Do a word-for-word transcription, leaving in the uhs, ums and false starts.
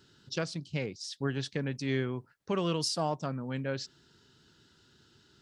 Just in case, we're just going to do, put a little salt on the windows.